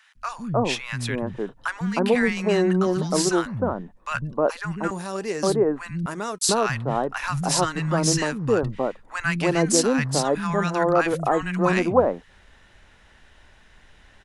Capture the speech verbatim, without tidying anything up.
Oh, oh, she answered, she answered I'm only I'm carrying, only carrying in a little, a little sun, sun but, but I don't know I, how it is. It is. When I'm outside, outside, I have the I sun, have in, the my sun in my sieve, but when I get, when inside, I get inside, somehow or other I've thrown, I've it, thrown away. it away.